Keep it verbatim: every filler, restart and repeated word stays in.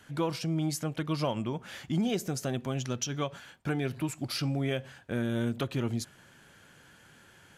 gorszym ministrem tego rządu i nie jestem w stanie pojąć, dlaczego premier Tusk utrzymuje e, to kierownictwo.